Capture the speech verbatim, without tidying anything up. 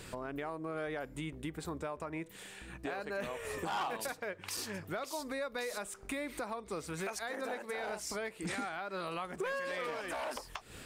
En die andere, ja, die, die persoon telt dan niet. Die en, uh, wow. Welkom weer bij Escape the Hunters. We zijn Escape eindelijk weer eens terug. Ja, dat is een lange tijd geleden.